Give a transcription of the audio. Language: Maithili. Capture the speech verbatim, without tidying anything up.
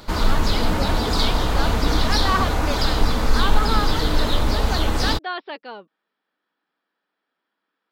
सकब।